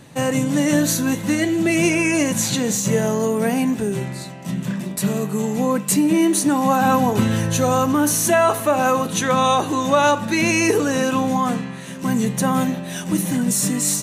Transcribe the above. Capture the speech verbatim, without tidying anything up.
Daddy lives within me, it's just yellow rain boots. Tug-of-war teams, no I won't draw myself, I will draw who I'll be, little one, when you're done with insistence.